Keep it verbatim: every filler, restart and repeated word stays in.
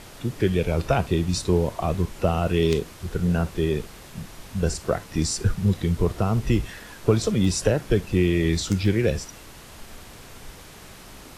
tutte le realtà che hai visto adottare determinate best practice molto importanti, quali sono gli step che suggeriresti?